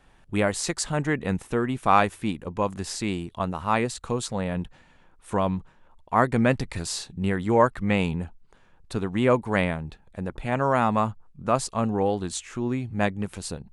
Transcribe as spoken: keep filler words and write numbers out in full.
We are six hundred thirty-five feet above the sea on the highest coastland from Argamenticus near York, Maine, to the Rio Grande, and the panorama thus unrolled is truly magnificent.